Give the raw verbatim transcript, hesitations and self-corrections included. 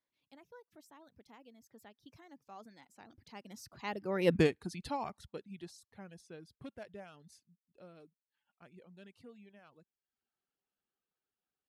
And I feel like for silent protagonist, because like he kind of falls in that silent protagonist category a bit, because he talks, but he just kind of says, "Put that down. Uh, I, I'm gonna kill you now." Like,